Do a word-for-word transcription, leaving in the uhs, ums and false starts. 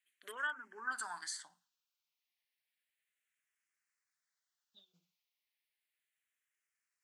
너라면 뭘로 정하겠어? 응.